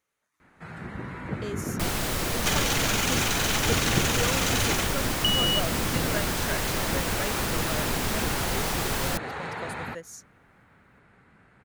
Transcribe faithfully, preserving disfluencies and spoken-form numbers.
is this